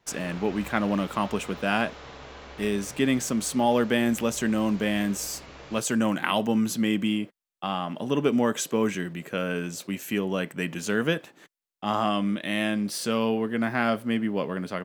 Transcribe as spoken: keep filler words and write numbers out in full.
And what we kind of want to accomplish with that is getting some smaller bands, lesser known bands, lesser known albums maybe, um, a little bit more exposure because we feel like they deserve it. Um, and so we're going to have maybe what we're going to talk